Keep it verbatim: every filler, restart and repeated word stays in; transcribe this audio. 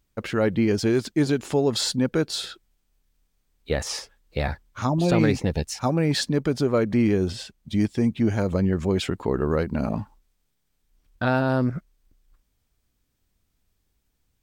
capture ideas. Is is it full of snippets? Yes. Yeah. How many? So many snippets. How many snippets of ideas do you think you have on your voice recorder right now? Um,